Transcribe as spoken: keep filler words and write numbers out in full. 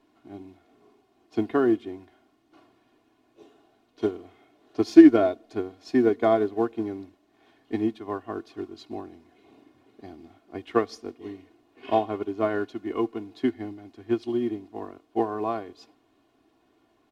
And it's encouraging to to see that, to see that God is working in, in each of our hearts here this morning. And I trust that we all have a desire to be open to Him and to His leading for, for our lives.